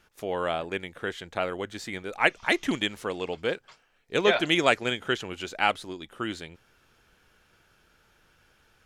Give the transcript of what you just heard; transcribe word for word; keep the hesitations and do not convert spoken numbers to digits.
for uh, Lyndon Christian. Tyler, what did you see in this? I, I tuned in for a little bit. It looked yeah. to me like Lyndon Christian was just absolutely cruising.